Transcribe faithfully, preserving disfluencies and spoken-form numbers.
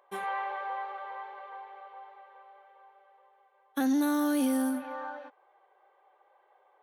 I know you.